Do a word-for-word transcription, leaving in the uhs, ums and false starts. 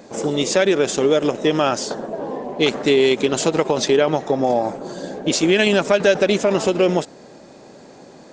profundizar y resolver los temas este, que nosotros consideramos como... Y si bien hay una falta de tarifa, nosotros hemos